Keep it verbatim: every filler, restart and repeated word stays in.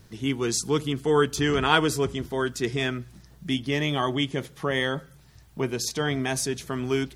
he was looking forward to, and I was looking forward to him beginning our week of prayer with a stirring message from Luke